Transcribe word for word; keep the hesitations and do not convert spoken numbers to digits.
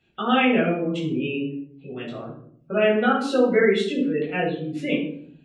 "I know what you mean," he went on, "but I am not so very stupid as you think.